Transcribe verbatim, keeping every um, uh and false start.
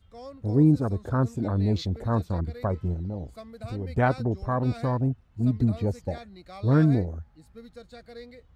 Marines are the constant our nation counts on to fight the unknown. Through adaptable problem solving, we do just that. Learn more